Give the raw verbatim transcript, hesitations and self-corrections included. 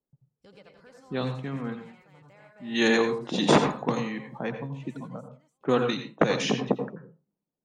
杨建文也有几项关于排风系统的专利在申请中。